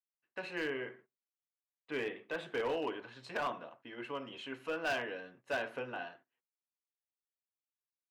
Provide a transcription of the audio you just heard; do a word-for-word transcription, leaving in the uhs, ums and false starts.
但是，对，但是北欧我觉得是这样的，比如说你是芬兰人，在芬兰，